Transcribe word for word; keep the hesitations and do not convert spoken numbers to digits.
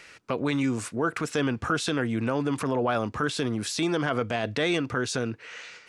But when you've worked with them in person or you know them for a little while in person and you've seen them have a bad day in person,